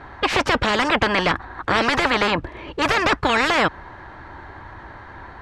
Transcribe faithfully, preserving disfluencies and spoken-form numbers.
ഫലം കിട്ടുന്നില്ല. അമിത വിലയും. ഇതെന്താ കൊള്ളയോ?